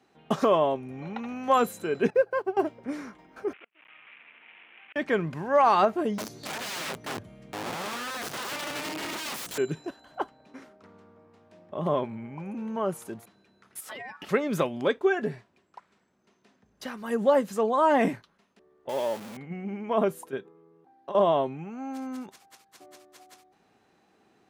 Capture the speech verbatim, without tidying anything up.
Oh, mustard. Chicken broth. Oh, mustard. Cream's a liquid? Yeah, my life is a lie. Oh, mustard. Oh,